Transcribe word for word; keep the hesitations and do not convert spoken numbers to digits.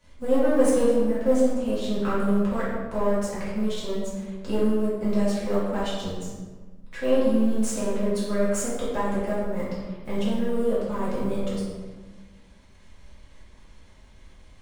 Labor was given representation on the important boards and commissions dealing with industrial questions. Trade union standards were accepted by the government and generally applied in industry.